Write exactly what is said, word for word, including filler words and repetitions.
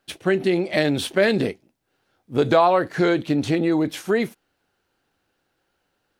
printing and spending, the dollar could continue its free